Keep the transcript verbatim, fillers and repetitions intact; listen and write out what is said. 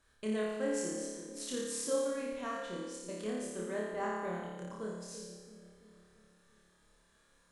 In their places stood silvery patches against the red background of the cliffs.